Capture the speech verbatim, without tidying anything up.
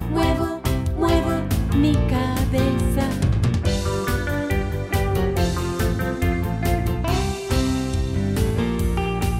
Muevo, muevo mi cabeza.